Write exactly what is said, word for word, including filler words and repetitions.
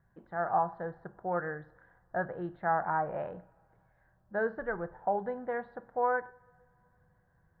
are also supporters of H R I A. Those that are withholding their support